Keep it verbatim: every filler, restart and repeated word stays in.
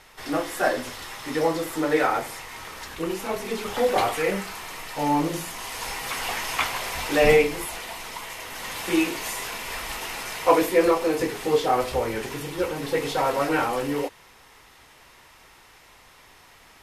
Enough said. You don't want to smell the ass. You need to get your whole body. Arms, legs, feet. Obviously I'm not going to take a full shower for you because if you don't have to take a shower right now and you're